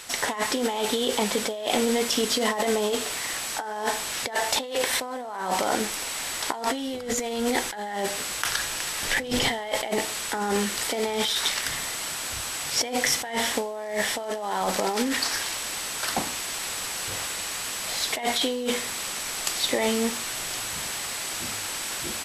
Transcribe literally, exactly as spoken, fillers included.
Crafty Maggie, and today I'm going to teach you how to make a duct tape photo album. I'll be using a pre-cut and um, finished six by four photo album, stretchy string,